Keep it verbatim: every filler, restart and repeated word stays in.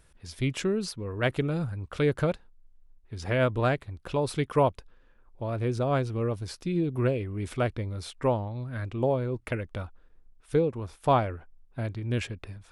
His features were regular and clear-cut, his hair black and closely cropped, while his eyes were of a steel gray, reflecting a strong and loyal character, filled with fire and initiative.